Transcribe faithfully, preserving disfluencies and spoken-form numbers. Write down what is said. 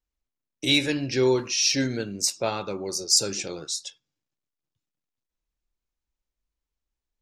Even George Schumann's father was a socialist.